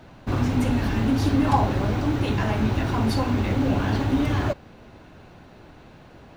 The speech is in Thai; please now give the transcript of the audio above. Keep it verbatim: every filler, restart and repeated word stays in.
จริงๆนะคะที่คิดไม่ออกเลยว่าต้องติดอะไรมีแต่คำชมอยู่ในหัวค่ะเนี่ย